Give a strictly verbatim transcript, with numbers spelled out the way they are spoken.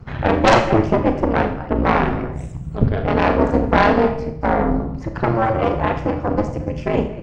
My nephew took it to my mom's. Okay. And I was invited to um to come on a actually holistic retreat.